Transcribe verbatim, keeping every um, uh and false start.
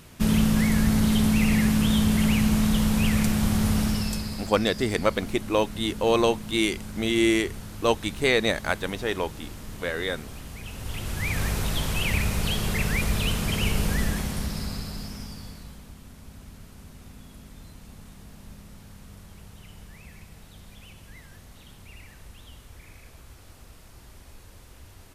บางคนเนี่ยที่เห็นว่าเป็นคิดโลกิโอโลกิมีโลกิเคเนี่ยอาจจะไม่ใช่โลกิแวริแอนต์